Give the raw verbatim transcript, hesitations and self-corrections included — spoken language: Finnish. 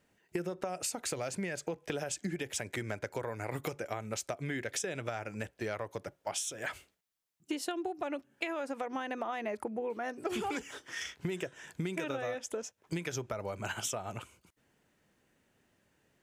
Ja tota, saksalaismies otti lähes yhdeksänkymmentä koronarokoteannosta myydäkseen väärennettyjä rokotepasseja. Siis se on pumpannut kehoissa varmaan enemmän aineita kuin bulmentua. minkä, minkä, tota, minkä supervoiman hän saanut?